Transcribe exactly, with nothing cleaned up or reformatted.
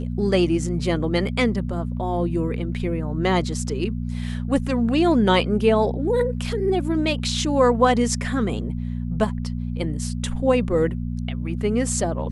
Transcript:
ladies and gentlemen, and above all, your Imperial Majesty, with the real Nightingale, one can never make sure what is coming. But in this toy bird, everything is settled.